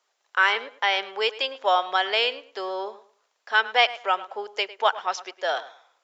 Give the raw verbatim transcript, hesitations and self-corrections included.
I'm I'm waiting for Marlene to come back from Khoo Teck Puat Hospital.